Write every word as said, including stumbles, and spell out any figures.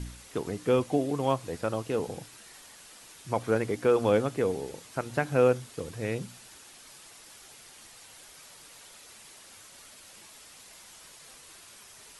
kiểu cái cơ cũ đúng không, để cho nó kiểu mọc ra những cái cơ mới nó kiểu săn chắc hơn kiểu thế.